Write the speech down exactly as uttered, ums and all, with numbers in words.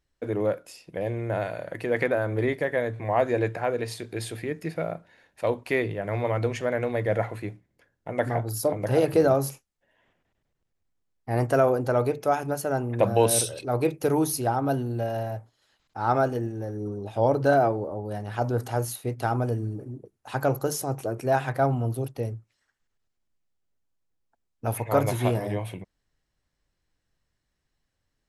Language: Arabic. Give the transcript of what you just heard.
دلوقتي، لان كده كده امريكا كانت معاديه للاتحاد الس- السوفيتي، ف فاوكي يعني هم ما عندهمش مانع ان هم يجرحوا فيهم. عندك ما حق، بالظبط عندك هي حق في كده دي. اصلا. يعني انت لو انت لو جبت واحد مثلا، طب آه، بص. لو جبت روسي عمل آه، عمل ال- الحوار ده، او او يعني حد من الاتحاد السوفيتي عمل ال- حكى القصه، هتلا- هتلاقيها حكاها من منظور تاني لو فكرت عندك حق فيها يعني. مليون في المية.